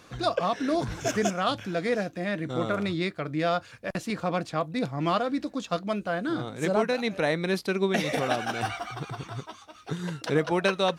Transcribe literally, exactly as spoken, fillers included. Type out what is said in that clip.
मतलब आप लोग दिन रात लगे रहते हैं, रिपोर्टर हाँ। ने ये कर दिया, ऐसी खबर छाप दी, हमारा भी तो कुछ हक बनता है ना। हाँ, रिपोर्टर नहीं, प्राइम मिनिस्टर को भी नहीं छोड़ा हमने। रिपोर्टर तो अब